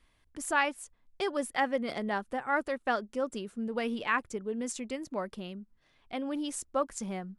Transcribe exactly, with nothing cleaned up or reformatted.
Besides, it was evident enough that Arthur felt guilty from the way he acted when Mister Dinsmore came, and when he spoke to him.